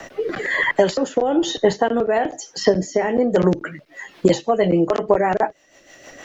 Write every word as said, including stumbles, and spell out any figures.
Els seus fons estan oberts sense ànim de lucre i es poden incorporar